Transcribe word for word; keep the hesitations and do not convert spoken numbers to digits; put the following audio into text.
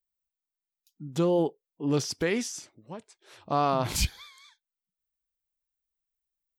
de l'espace? What? Uh,